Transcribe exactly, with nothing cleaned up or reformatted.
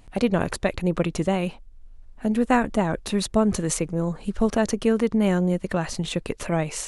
I did not expect anybody today." And without doubt, to respond to the signal, he pulled out a gilded nail near the glass and shook it thrice.